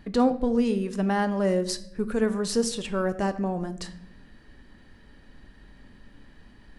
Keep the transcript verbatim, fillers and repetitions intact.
I don't believe the man lives who could have resisted her at that moment.